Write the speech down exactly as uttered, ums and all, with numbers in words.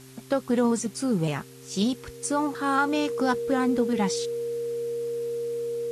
トクローズツーウェア、シープツオンハーメイクアップ&ブラシ。